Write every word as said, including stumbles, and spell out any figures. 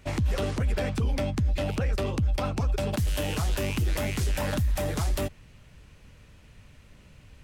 Yeah, bring it back to me. Keep the players full. My work is full. Get it right, get it right, get it right, get it right.